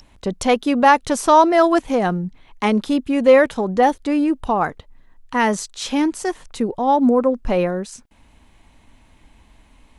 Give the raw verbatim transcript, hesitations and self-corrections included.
to take you back to Sawmill with him, and keep you there till death do you part, as chanceth to all mortal pairs.